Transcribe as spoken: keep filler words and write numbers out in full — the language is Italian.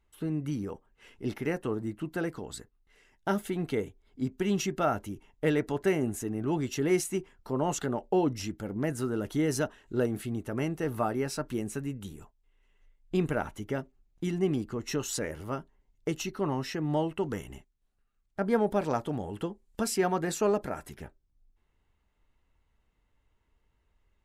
in Dio, il creatore di tutte le cose, affinché i principati e le potenze nei luoghi celesti conoscano oggi per mezzo della Chiesa la infinitamente varia sapienza di Dio. In pratica, il nemico ci osserva e ci conosce molto bene. Abbiamo parlato molto, passiamo adesso alla pratica.